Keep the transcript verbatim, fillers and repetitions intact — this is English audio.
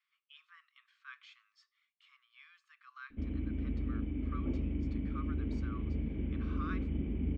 Even infections can use the galactin and the pentamer proteins to cover themselves and hide.